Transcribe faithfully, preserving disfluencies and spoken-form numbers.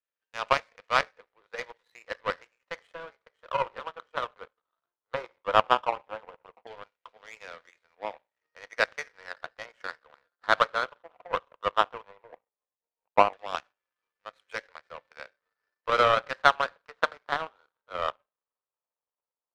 Now, if I, if I was able to see Edward, did you take a shower? You take a shower? Oh, yeah, I took a shower. Good. Maybe, but I'm not going to anyway for the chlorine uh, reason alone. And if you got kids in there, I dang sure ain't going in. Have I done it before? Of course, but I'm not doing it anymore. Bottom line. I'm not subjecting myself to that. But uh, guess how much? Guess how many pounds? Uh,